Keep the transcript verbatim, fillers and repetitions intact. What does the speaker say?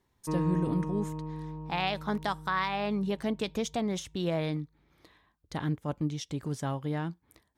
der Höhle und ruft: »Hey, kommt doch rein, hier könnt ihr Tischtennis spielen.« Da antworten die Stegosaurier: